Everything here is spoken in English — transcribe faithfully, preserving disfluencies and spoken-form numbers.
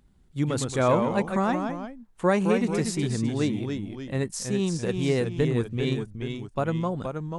"You must, you must go, go," I cried, I cried, for I hated for to see him leave, leave, and it seemed that he had been with me but a moment.